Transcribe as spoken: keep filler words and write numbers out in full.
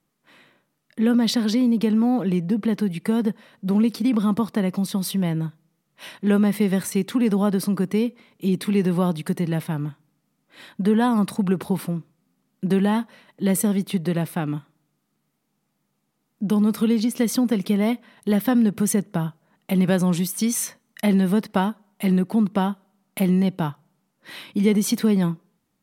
L'homme a chargé inégalement les deux plateaux du code dont l'équilibre importe à la conscience humaine. L'homme a fait verser tous les droits de son côté et tous les devoirs du côté de la femme. De là un trouble profond. De là la servitude de la femme. Dans notre législation telle qu'elle est, la femme ne possède pas, elle n'est pas en justice, elle ne vote pas, elle ne compte pas, elle n'est pas. Il y a des citoyens,